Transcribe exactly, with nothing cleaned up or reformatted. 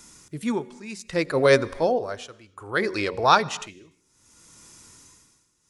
If you will please take away the pole, I shall be greatly obliged to you.